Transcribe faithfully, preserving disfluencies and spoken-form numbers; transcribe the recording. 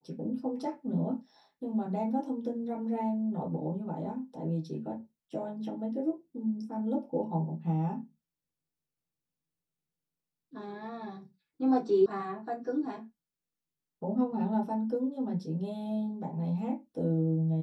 chị cũng không chắc nữa, nhưng mà đang có thông tin râm ran nội bộ như vậy á, tại vì chị có join trong mấy cái group fan club của Hồ Ngọc Hà. À, nhưng mà chị à fan cứng hả? Cũng không hẳn là fan cứng, nhưng mà chị nghe bạn này hát từ ngày